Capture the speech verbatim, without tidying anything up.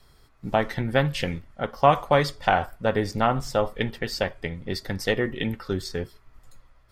By convention, a clockwise path that is non-self-intersecting is considered inclusive.